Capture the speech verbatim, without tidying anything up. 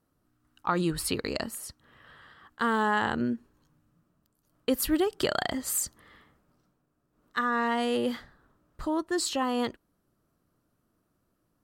Are you serious? Um, it's ridiculous. I pulled this giant